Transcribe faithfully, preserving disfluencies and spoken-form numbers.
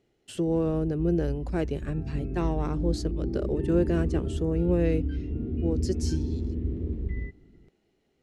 说能不能快点安排到啊或什么的，我就会跟他讲说，因为我自己